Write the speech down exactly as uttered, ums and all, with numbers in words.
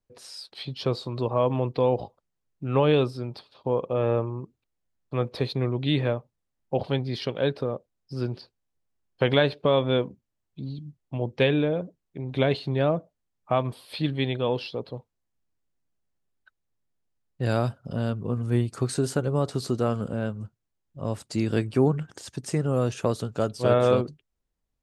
Features und so haben und auch neuer sind vor, ähm, von der Technologie her, auch wenn die schon älter sind. Vergleichbare I- Modelle im gleichen Jahr haben viel weniger Ausstattung. Ja, ähm, und wie guckst du das dann immer? Tust du dann ähm, auf die Region das beziehen oder schaust du in ganz Äh, Deutschland?